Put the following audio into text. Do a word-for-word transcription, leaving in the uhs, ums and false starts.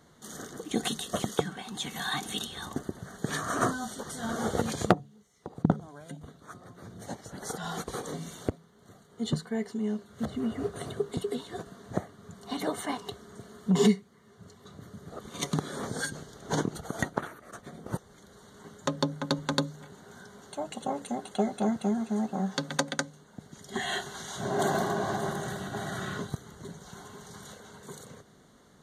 You get to, to, to rent your hunt video. I'll fix it up. Alright. It's like, stop. It just cracks me up. Hello, friend.